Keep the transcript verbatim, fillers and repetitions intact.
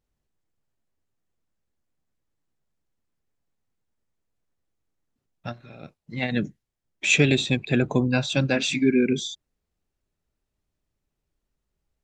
Kanka, yani şöyle söyleyeyim, telekomünikasyon dersi görüyoruz.